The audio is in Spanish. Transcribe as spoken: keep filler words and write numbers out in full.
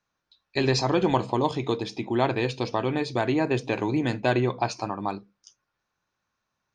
El desarrollo morfológico testicular de estos varones varía desde rudimentario hasta normal.